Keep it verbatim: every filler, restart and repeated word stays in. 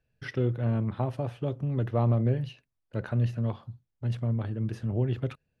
Stück ähm, Haferflocken mit warmer Milch. Da kann ich dann auch, manchmal mache ich da ein bisschen Honig mit